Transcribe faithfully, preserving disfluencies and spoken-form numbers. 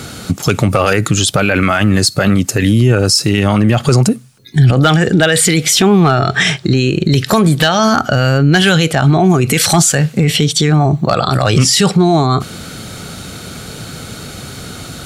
On pourrait comparer que, je sais pas, l'Allemagne, l'Espagne, l'Italie, euh, c'est, on est bien représenté ? Alors dans la, dans la sélection, euh, les, les candidats euh, majoritairement ont été français, effectivement. Voilà. Alors il y a mmh. sûrement un